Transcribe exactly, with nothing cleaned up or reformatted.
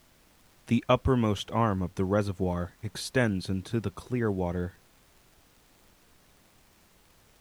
The uppermost arm of the reservoir extends into the Clearwater.